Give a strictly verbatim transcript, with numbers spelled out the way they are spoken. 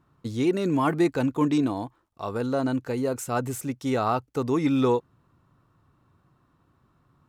ಏನೇನ್ ಮಾಡ್ಬೇಕ್ ಅನ್ಕೊಂಡಿನೋ ಅವೆಲ್ಲಾ ನನ್ ಕೈಯಾಗ್ ಸಾಧಸ್ಲಿಕ್ಕಿ ಆಗ್ತದೋ ಇಲ್ಲೊ.